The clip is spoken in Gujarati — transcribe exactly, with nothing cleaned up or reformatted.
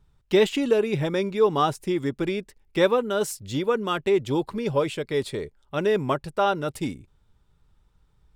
કેશિલરી હેમેન્ગીયોમાસથી વિપરીત, કેવર્નસ જીવન માટે જોખમી હોઈ શકે છે અને મટતા નથી.